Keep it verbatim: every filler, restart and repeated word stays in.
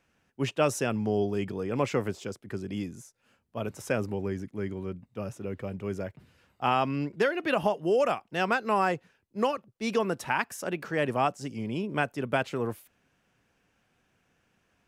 which does sound more legally. I'm not sure if it's just because it is, but it sounds more legal than Daisadoka and Doizak. Um, they're in a bit of hot water. Now, Matt and I, not big on the tax. I did creative arts at uni. Matt did a Bachelor of